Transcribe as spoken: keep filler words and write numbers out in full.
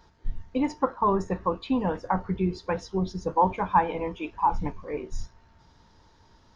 It is proposed that photinos are produced by sources of ultra-high energy cosmic rays.